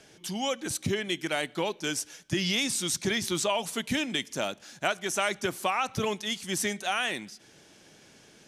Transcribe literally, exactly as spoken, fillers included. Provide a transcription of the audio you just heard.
Tour des Königreichs Gottes, die Jesus Christus auch verkündigt hat. Er hat gesagt, der Vater und ich, wir sind eins.